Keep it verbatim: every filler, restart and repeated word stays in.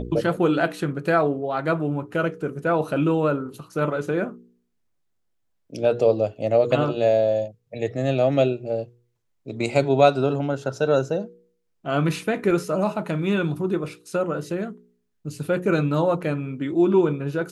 وشافوا الاكشن بتاعه وعجبهم الكاركتر بتاعه وخلوه هو الشخصيه الرئيسيه. بجد والله، يعني هو كان اه ال- الاتنين اللي هما ال- اللي بيحبوا بعض دول هما الشخصية الرئيسية. انا مش فاكر الصراحه كان مين المفروض يبقى الشخصيه الرئيسيه، بس فاكر ان هو كان بيقولوا ان جاك